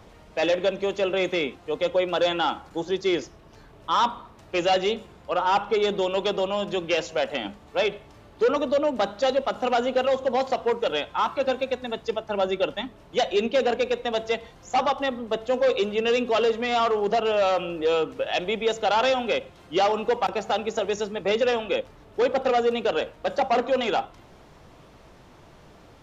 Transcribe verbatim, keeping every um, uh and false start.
Pellet gun क्यों चल रही थी? क्योंकि कोई मरे ना। दूसरी चीज, आप पिज़्ज़ा जी और आपके ये दोनों के दोनों जो गेस्ट बैठे हैं, राइट, दोनों के दोनों बच्चा जो पत्थरबाजी कर रहा है उसको बहुत सपोर्ट कर रहे हैं। आपके घर के कितने बच्चे पत्थरबाजी करते हैं, या इनके घर के कितने बच्चे? सब अपने बच्चों को इंजीनियरिंग कॉलेज में और उधर एमबीबीएस करा रहे होंगे, या उनको पाकिस्तान की सर्विसेज में भेज रहे होंगे। कोई पत्थरबाजी नहीं कर रहे। बच्चा पढ़ क्यों नहीं रहा?